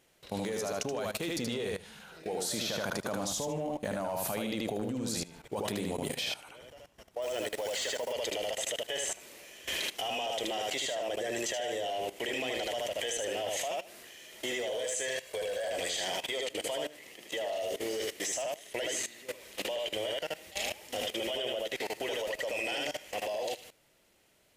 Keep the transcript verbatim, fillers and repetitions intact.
Ongeza hatua K T D A kuwahusisha katika masomo yanayowafaidi kwa ujuzi wa kilimo biashara. Kwanza ni kuhakikisha kwamba tunatafuta pesa ama tunahakikisha majani chai ya mkulima inapata pesa inayofaa ili waweze kuendelea na maisha yao. Hiyo tumefanya kupitia reserve price ambao tumeweka, na tumefanya mabadiliko kule katika mnanda ambao